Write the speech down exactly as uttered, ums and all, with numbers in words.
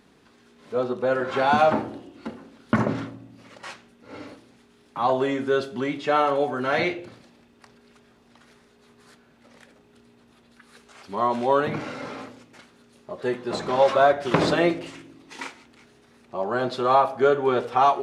does a better job. I'll leave this bleach on overnight. Tomorrow morning, I'll take this skull back to the sink. I'll rinse it off good with hot water.